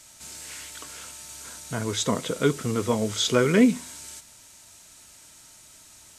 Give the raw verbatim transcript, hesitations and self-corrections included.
Now we'll start to open the valve slowly.